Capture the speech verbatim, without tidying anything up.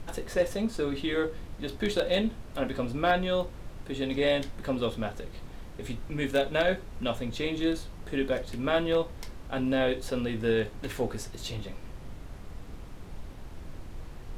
automatic setting. So here you just push that in and it becomes manual, push it in again, it becomes automatic. If you move that now, nothing changes, put it back to manual, and now suddenly the, the focus is changing.